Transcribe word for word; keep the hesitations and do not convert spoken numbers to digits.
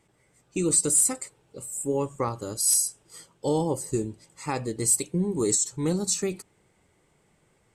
He was the second of four brothers, all of whom had distinguished military careers.